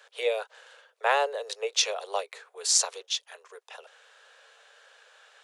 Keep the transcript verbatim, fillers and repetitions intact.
Here, man and nature alike were savage and repellent.